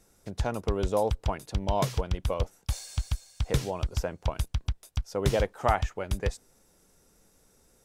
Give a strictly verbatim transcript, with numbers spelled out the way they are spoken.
and turn up a resolve point to mark when they both hit one at the same point. So we get a crash when this